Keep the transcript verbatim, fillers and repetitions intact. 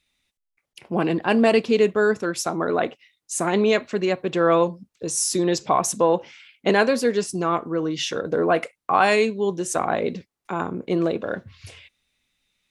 want an unmedicated birth, or some are like, sign me up for the epidural as soon as possible. And others are just not really sure. They're like, I will decide um, in labor.